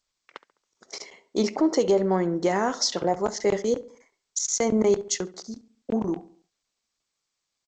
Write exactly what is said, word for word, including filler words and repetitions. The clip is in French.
Il compte également une gare sur la voie ferrée Székely-Oulu.